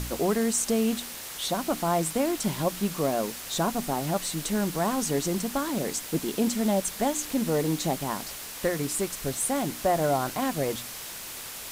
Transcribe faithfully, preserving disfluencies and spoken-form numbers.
The order stage, Shopify's there to help you grow. Shopify helps you turn browsers into buyers with the internet's best converting checkout. thirty-six percent better on average